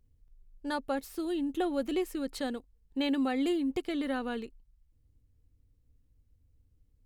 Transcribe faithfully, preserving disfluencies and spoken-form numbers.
నా పర్సు ఇంట్లో వదిలేసి వచ్చాను. నేను మళ్ళీ ఇంటికెళ్ళి రావాలి.